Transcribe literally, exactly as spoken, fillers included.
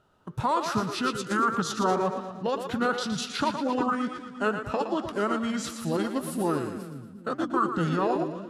Pod Shrimp Chips, Eric Estrada, Love Connections, Chuck Woolery, and Public Enemy's Flavor Flav. Happy birthday, y'all!